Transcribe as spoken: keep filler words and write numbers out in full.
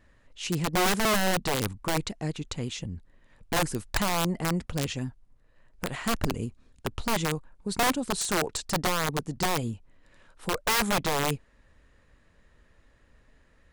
She had never known a day of greater agitation, both of pain and pleasure. But happily the pleasure was not of the sort to die with the day, for every day